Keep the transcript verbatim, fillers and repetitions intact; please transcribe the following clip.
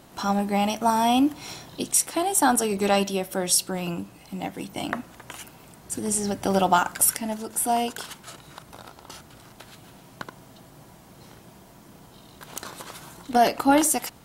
pomegranate line. It kind of sounds like a good idea for spring and everything. So this is what the little box kind of looks like. But Corsica